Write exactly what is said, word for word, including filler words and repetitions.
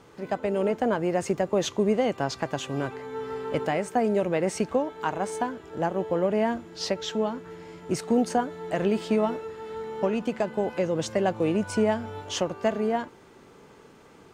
Aldarrikapen honetan adierazitako eskubide eta askatasunak. Eta ez da inor bereziko arraza, larru kolorea, sexua, hizkuntza, erlijioa, politikako edo bestelako iritzia, sorterria,